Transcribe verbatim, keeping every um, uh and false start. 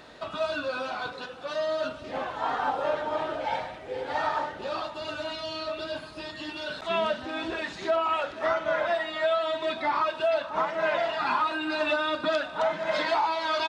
ايامك عدد حل الابد.